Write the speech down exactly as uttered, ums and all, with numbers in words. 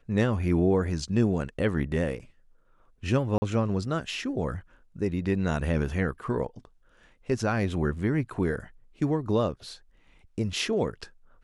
Now he wore his new one every day. Jean Valjean was not sure that he did not have his hair curled. His eyes were very queer. He wore gloves. In short,